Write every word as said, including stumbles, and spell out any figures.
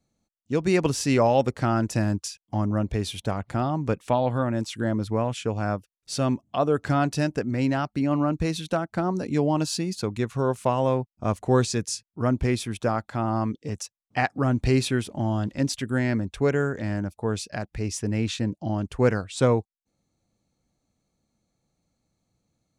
You'll be able to see all the content on run pacers dot com, but follow her on Instagram as well. She'll have some other content that may not be on run pacers dot com that you'll want to see, so give her a follow. Of course, it's run pacers dot com. It's at runpacers on Instagram and Twitter, and of course, at Pace the Nation on Twitter. So